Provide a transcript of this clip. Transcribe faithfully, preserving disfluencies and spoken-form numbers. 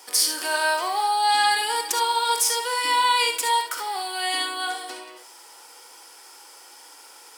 夏が終わるとつぶやいた声は